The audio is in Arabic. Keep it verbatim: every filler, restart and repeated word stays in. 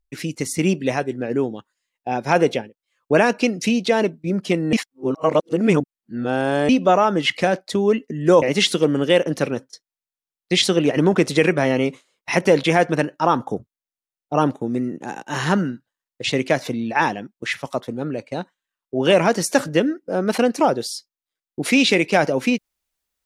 في تسريب لهذه المعلومة في هذا جانب. ولكن في جانب يمكن المهم ما في برامج كات تول لو يعني تشتغل من غير انترنت، تشتغل يعني ممكن تجربها. يعني حتى الجهات مثلا أرامكو أرامكو من أهم الشركات في العالم وش فقط في المملكة وغيرها تستخدم مثلا ترادوس، وفي شركات أو في